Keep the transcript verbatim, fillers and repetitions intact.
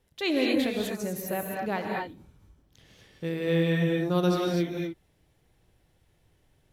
czyli największego zwycięzcę gali. Yy, no,